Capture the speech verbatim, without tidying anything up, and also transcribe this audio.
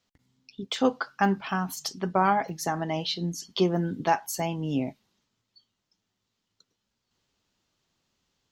He took and passed the bar examinations given that same year.